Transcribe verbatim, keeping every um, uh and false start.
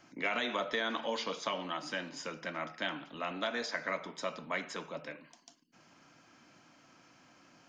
Garai batean oso ezaguna zen zelten artean, landare sakratutzat baitzeukaten.